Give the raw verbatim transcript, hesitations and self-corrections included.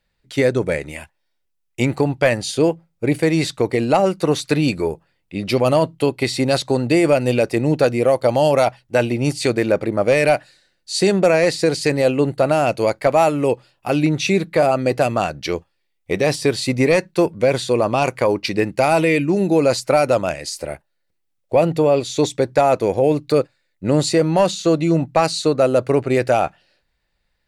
chiedo venia. In compenso riferisco che l'altro strigo, il giovanotto che si nascondeva nella tenuta di Rocamora dall'inizio della primavera, sembra essersene allontanato a cavallo all'incirca a metà maggio ed essersi diretto verso la Marca occidentale lungo la strada maestra. Quanto al sospettato Holt, non si è mosso di un passo dalla proprietà,